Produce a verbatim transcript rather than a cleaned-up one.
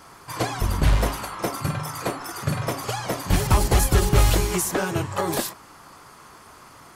I was the luckiest man on earth.